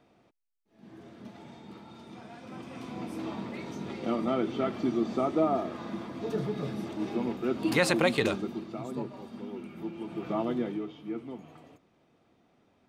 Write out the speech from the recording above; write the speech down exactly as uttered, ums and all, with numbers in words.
Evo najveće akcije do sada. Gdje se prekida? Još jednom.